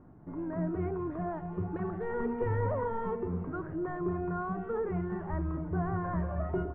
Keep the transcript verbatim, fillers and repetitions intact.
منها من غير كاس سخنة من عطر الأنفاس.